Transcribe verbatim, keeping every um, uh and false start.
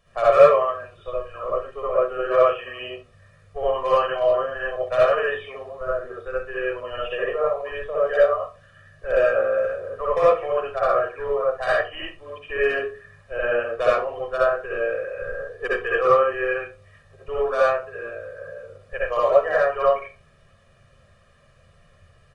طلب آن انتصاب جناب دکتر قادری هاشمی به عنوان معاون مقرر رئیس جمهور در ریاست بنیانشهری و عمومی سالگران نکات مورد توجه و تاکید بود که در اون مدت ابتدای دولت اقداماتی انجام